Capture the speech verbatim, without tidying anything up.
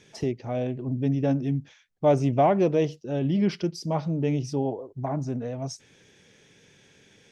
halt. Und wenn die dann im quasi waagerecht äh, Liegestütz machen, denke ich so, Wahnsinn, ey, was